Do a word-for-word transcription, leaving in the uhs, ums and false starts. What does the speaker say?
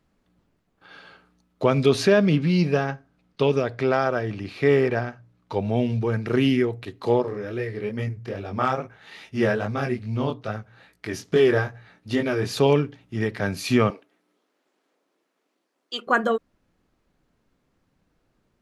Cuando sea mi vida toda clara y ligera, como un buen río que corre alegremente a la mar, y a la mar ignota que espera, llena de sol y de canción. Y cuando